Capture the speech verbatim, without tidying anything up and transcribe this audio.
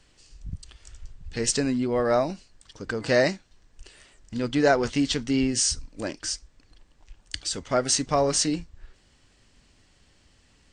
paste in the U R L, click OK, and you'll do that with each of these links. So privacy policy,